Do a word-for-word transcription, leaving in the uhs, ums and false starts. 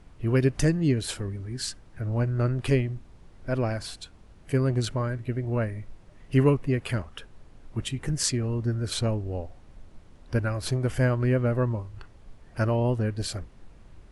He waited ten years for release, and when none came, at last, feeling his mind giving way, he wrote the account, which he concealed in the cell wall, denouncing the family of Evrémonde and all their descendants.